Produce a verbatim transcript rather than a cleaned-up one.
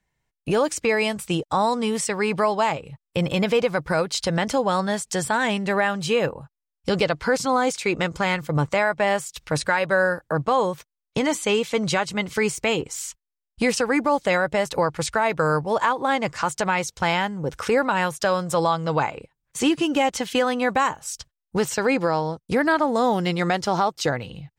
You'll experience the all-new Cerebral Way, an innovative approach to mental wellness designed around you. You'll get a personalized treatment plan from a therapist, prescriber, or both in a safe and judgment-free space. Your Cerebral therapist or prescriber will outline a customized plan with clear milestones along the way, so you can get to feeling your best. With Cerebral, you're not alone in your mental health journey.